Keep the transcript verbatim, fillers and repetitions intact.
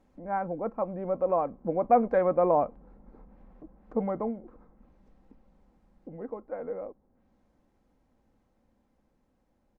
งานผมก็ทำดีมาตลอดผมก็ตั้งใจมาตลอดทำไมต้องผมไม่เข้าใจเลยครับ